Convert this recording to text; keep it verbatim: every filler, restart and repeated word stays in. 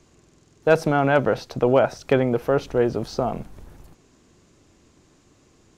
That's Mount Everest to the west, getting the first rays of sun.